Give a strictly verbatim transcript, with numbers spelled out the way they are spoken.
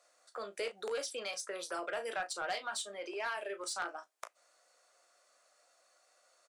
Conté dues finestres d'obra de rajola i maçoneria arrebossada.